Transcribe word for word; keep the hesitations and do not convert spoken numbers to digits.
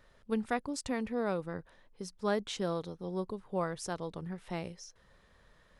When Freckles turned her over, his blood chilled, the look of horror settled on her face.